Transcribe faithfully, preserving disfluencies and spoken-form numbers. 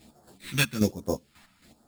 すべてのこと